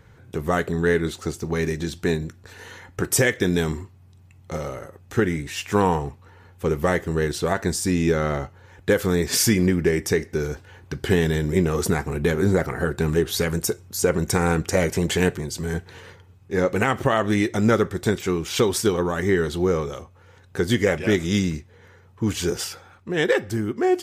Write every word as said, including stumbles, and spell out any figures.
the Viking Raiders because the way they just been protecting them uh, pretty strong for the Viking Raiders. So I can see uh, definitely see New Day take the the pin, and you know it's not going to it's not going to hurt them. They're seven seven time tag team champions, man. Yep, and I'm probably another potential show stealer right here as well, though, because you got yeah. Big E, who's just man that dude, man.